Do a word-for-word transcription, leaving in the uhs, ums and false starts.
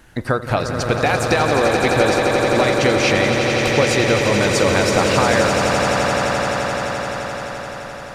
and Kirk Cousins, but that's down the road because, like Joe Schoen, Kwesi Adofo-Mensah has to hire